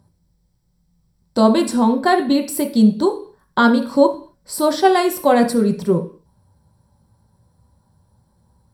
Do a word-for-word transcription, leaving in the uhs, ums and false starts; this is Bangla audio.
তবে ঝঙ্কার বিটসে কিন্তু আমি খুব সোশ্যালাইজ করা চরিত্র।